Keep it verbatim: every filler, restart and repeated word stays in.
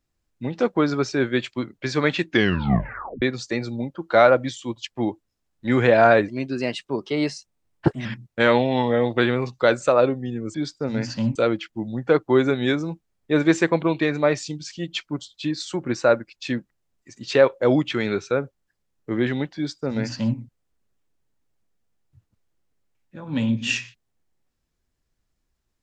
Muita coisa você vê, tipo, principalmente tênis. Vê uns tênis muito caros, absurdo, tipo, mil reais. mil e duzentos, tipo, que isso? É um, é um, pelo menos quase salário mínimo. Isso Sim, também, sim. sabe? Tipo, muita coisa mesmo. E às vezes você compra um tênis mais simples que, tipo, te supre, sabe? Que te, e te é, é útil ainda, sabe? Eu vejo muito isso Sim, também. sim. Realmente.